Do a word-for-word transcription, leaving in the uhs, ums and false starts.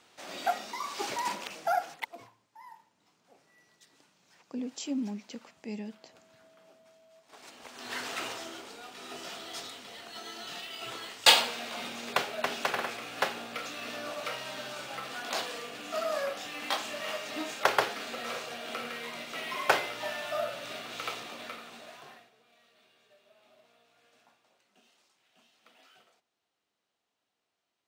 Включи мультик вперед.